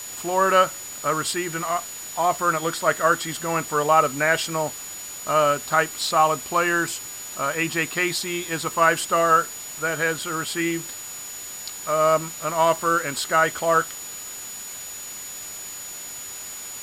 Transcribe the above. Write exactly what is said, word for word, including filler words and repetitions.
Florida uh, received an offer, and it looks like Archie's going for a lot of national uh, type solid players. Uh, A J Casey is a five-star that has uh, received um, an offer, and Sky Clark